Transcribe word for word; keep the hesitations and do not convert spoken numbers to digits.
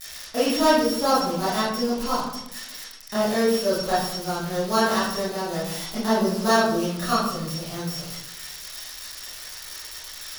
Are you trying to stop me by acting a part? I urged those questions on her, one after another, and I was loudly and confidently answered.